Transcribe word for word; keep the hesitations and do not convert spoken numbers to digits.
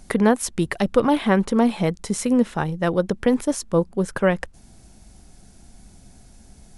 could not speak, I put my hand to my head to signify that what the princess spoke was correct.